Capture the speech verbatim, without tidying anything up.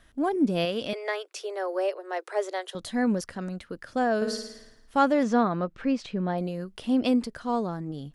One day in nineteen oh eight, when my presidential term was coming to a close, Father Zom, a priest whom I knew, came in to call on me.